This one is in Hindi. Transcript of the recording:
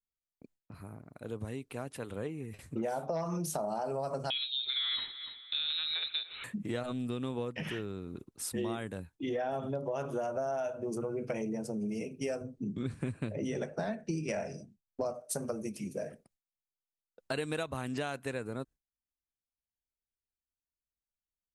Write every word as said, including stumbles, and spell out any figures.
हाँ, अरे भाई क्या चल रहा है ये? या तो हम सवाल बहुत आसान। या हम दोनों बहुत स्मार्ट है। या हमने बहुत ज्यादा दूसरों की पहेलियां सुन ली है कि अब ये लगता है ठीक है भाई। बहुत सिंपल सी चीज है। अरे मेरा भांजा आते रहता ना।